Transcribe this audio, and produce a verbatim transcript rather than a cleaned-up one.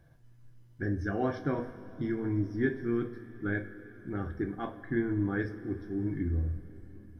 Wenn Sauerstoff ionisiert wird, bleibt nach dem Abkühlen meist Oton über.